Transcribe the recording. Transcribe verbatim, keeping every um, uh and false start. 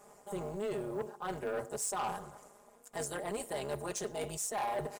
nothing new under the sun. Is there anything of which it may be said